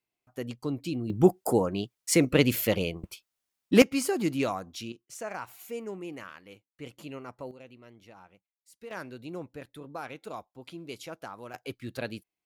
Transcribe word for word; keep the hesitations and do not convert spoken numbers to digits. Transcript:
di continui bocconi sempre differenti. L'episodio di oggi sarà fenomenale per chi non ha paura di mangiare, sperando di non perturbare troppo chi invece a tavola è più tradizionale.